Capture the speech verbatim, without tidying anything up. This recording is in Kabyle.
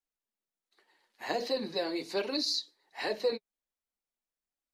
Ha-t-an da iferres, ha-t-an